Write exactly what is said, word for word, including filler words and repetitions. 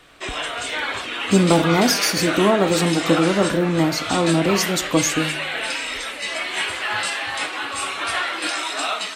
Inverness se situa a la desembocadura del riu Ness, al nord-est d'Escòcia.